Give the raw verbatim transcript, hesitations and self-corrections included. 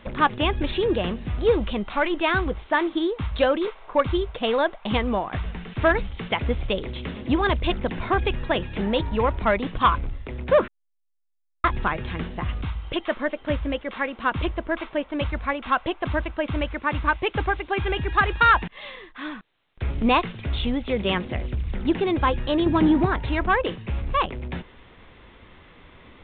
Pop Dance Machine Game, you can party down with Sunhee, Jody, Corky, Caleb, and more. First, set the stage. You want to pick the perfect place to make your party pop. Whew! That five times fast. Pick the perfect place to make your party pop. Pick the perfect place to make your party pop. Pick the perfect place to make your party pop. Pick the perfect place to make your party pop. Next, choose your dancers. You can invite anyone you want to your party. Hey,